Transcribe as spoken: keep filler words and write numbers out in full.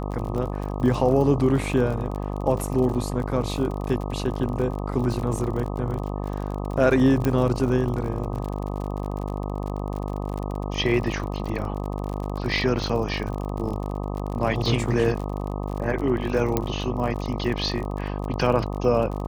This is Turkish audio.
hakkında bir havalı duruş yani. Atlı ordusuna karşı tek bir şekilde kılıcın hazır beklemek. Her yiğidin harcı değildir yani. Şey de çok iyiydi ya. Kış Yarı Savaşı. Bu Night King'le yani Ölüler Ordusu, Night King hepsi bir tarafta